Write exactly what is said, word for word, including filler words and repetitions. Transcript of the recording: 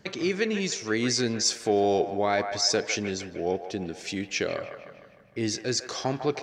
Like, even his reasons for why perception is warped in the future is as complicated